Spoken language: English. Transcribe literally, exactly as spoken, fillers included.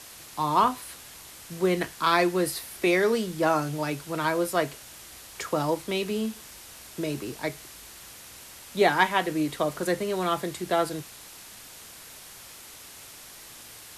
off when I was fairly young, like when I was like twelve, maybe, maybe I, yeah, I had to be twelve because I think it went off in two thousand